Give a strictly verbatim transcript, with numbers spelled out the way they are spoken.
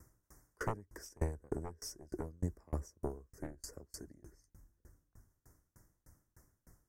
Critics say that this is only possible through subsidies.